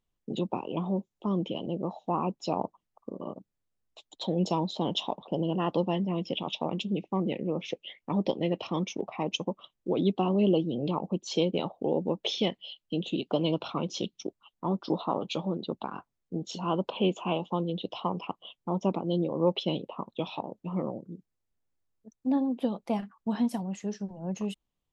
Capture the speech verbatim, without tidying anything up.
你就把然后放点那个花椒和葱姜蒜炒和那个辣豆瓣酱一起炒，炒完之后你放点热水，然后等那个汤煮开之后，我一般为了营养会切一点胡萝卜片进去，跟那个汤一起煮，然后煮好了之后，你就把你其他的配菜也放进去烫烫，然后再把那牛肉片一烫就好了，就很容易。那那最后对啊，我很想问水煮牛肉就是